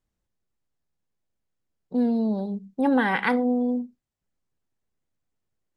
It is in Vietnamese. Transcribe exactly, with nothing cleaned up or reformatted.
Ừ, nhưng mà anh